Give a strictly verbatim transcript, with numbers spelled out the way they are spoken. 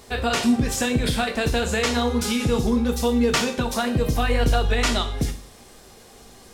Rapper, du bist ein gescheiterter Sänger und jede Runde von mir wird auch ein gefeierter Banger.